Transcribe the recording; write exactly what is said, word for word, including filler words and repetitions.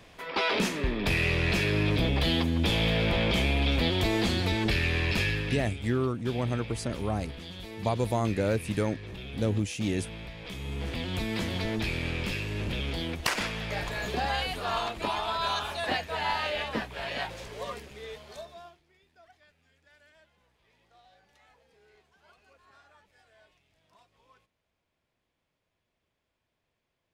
Yeah, you're you're one hundred percent right. Baba Vanga, if you don't know who she is.